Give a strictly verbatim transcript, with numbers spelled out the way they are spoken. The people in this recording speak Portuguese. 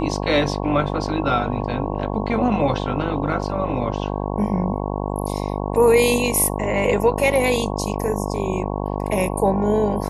e esquece com mais facilidade, entende? É porque é uma amostra, né? O grátis é uma amostra. Uhum. Pois é, eu vou querer aí dicas de é, como